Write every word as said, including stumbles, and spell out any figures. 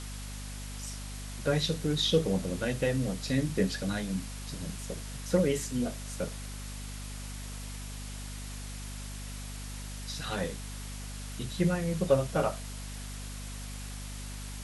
外食しようと思ったら大体もうチェーン店しかないんじゃないですか。それは言い過ぎなんですか？はい。駅前とかだったら